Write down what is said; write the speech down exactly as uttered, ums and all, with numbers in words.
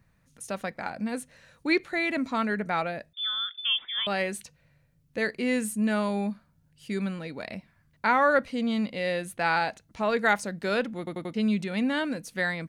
stuff like that. And as we prayed and pondered about it, I realized there is no humanly way. Our opinion is that polygraphs are good. We'll continue doing them. It's very